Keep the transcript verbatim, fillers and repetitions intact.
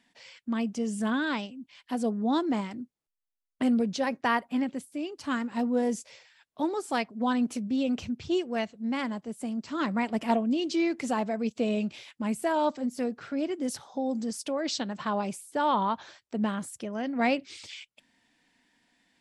my design as a woman and reject that. And at the same time, I was almost like wanting to be and compete with men at the same time, right? Like, I don't need you because I have everything myself. And so it created this whole distortion of how I saw the masculine, right?